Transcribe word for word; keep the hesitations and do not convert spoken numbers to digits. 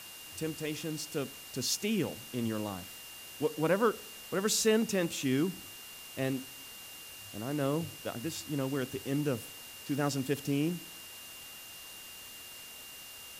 temptations to, to steal in your life. Wh- whatever whatever sin tempts you, and and I know that this, you know, we're at the end of two thousand fifteen.